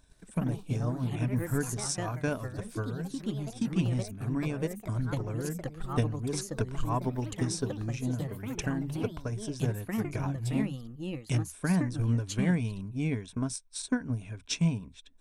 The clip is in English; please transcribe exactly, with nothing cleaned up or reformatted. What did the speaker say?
from a hill and having heard the saga of the firs, keeping his memory of it unblurred, then risk the probable disillusion of a return to the places that had forgotten him, and friends whom the varying years must certainly have changed,